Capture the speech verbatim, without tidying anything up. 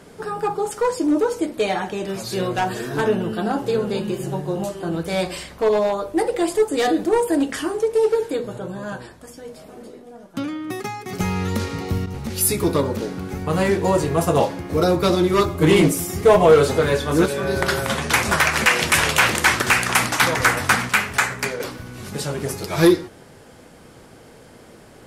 感覚を少し戻してってあげる必要があるのかなって読んでいてすごく思ったので、こう何か一つやる動作に感じていくっていうことが私は一番重要なのかな。翡翠小太郎と花湯王子正野、笑う角にはグリーンズ。今日もよろしくお願いします。よろしくお願いします。スペシャルゲストが、はい、